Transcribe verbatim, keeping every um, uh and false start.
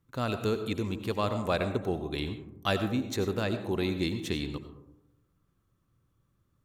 കാലത്ത് ഇത് മിക്കവാറും വരണ്ടു പോകുകയും അരുവി ചെറുതായി കുറയുകയും ചെയ്യുന്നു.